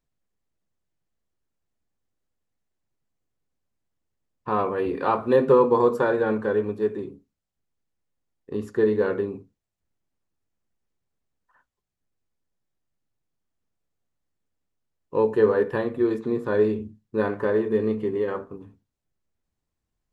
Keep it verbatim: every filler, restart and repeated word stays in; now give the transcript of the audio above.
हाँ भाई, आपने तो बहुत सारी जानकारी मुझे दी इसके रिगार्डिंग। ओके भाई, थैंक यू इतनी सारी जानकारी देने के लिए आपने।